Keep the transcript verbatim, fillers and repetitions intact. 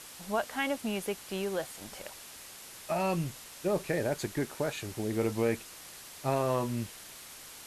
What kind of music do you listen to? Um, okay, that's a good question when we go to break. Um,